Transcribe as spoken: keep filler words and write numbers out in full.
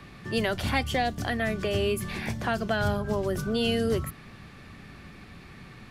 you know, catch up on our days, talk about what was new,